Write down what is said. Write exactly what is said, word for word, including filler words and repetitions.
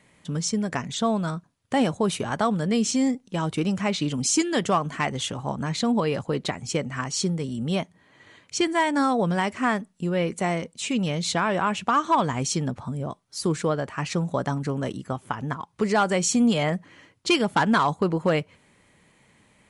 什么新的感受呢？但也或许啊，当我们的内心要决定开始一种新的状态的时候，那生活也会展现它新的一面。现在呢，我们来看一位在去年十二月二十八号来信的朋友诉说的他生活当中的一个烦恼。不知道在新年这个烦恼会不会